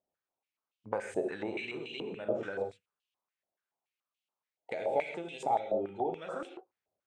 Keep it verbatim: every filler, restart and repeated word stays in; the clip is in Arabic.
بس ليه ليه ليه ملوش لازمه كافكتفنس على الجول مثلا؟